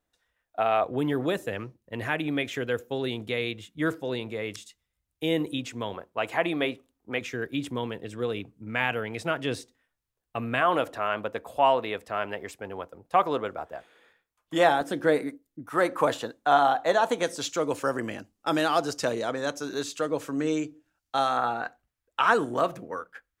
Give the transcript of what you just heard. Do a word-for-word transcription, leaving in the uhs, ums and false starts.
uh, when you're with them, and how do you make sure they're fully engaged, you're fully engaged in each moment? Like, how do you make, make sure each moment is really mattering? It's not just amount of time, but the quality of time that you're spending with them. Talk a little bit about that. Yeah, that's a great, great question. Uh, and I think it's a struggle for every man. I mean, I'll just tell you, I mean, that's a, a struggle for me. Uh, I love to work.